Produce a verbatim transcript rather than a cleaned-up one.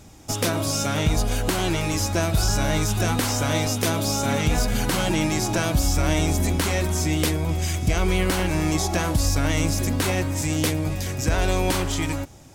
Stop signs, running these stop signs, stop signs, stop signs, running these stop signs to get to you. Got me running these stop signs to get to you. 'Cause I don't want you to